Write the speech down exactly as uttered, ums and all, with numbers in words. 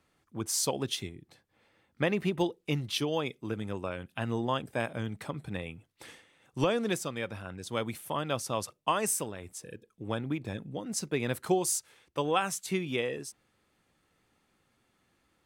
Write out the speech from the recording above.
with solitude. Many people enjoy living alone and like their own company. Loneliness, on the other hand, is where we find ourselves isolated when we don't want to be. And of course, the last two years